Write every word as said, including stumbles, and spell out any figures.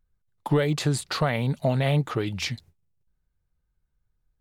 Greatest train on Anchorage.